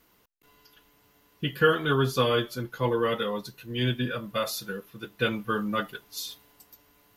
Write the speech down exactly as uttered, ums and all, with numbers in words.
He currently resides in Colorado as a community ambassador for the Denver Nuggets.